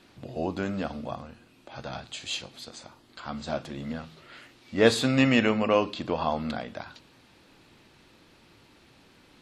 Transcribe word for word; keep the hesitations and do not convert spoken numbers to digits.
모든 영광을 받아 주시옵소서. 감사드리며 예수님 이름으로 기도하옵나이다.